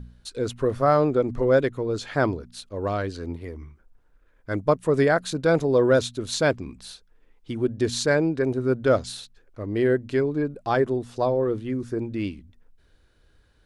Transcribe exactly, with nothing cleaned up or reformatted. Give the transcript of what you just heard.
as profound and poetical as Hamlet's, arise in him. And but for the accidental arrest of sentence, he would descend into the dust, a mere gilded, idle flower of youth indeed.